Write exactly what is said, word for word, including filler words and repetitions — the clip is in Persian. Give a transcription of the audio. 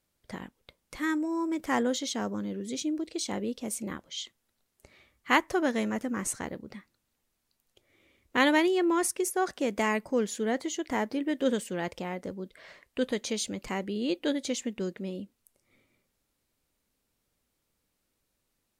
تر بود. تمام تلاش شبانه روزیش این بود که شبیه کسی نباشه. حتی به قیمت مسخره بودن. بنابراین یه ماسکی ساخت که در کل صورتش رو تبدیل به دو تا صورت کرده بود. دو تا چشم طبیعی، دو تا چشم دگمه‌ای.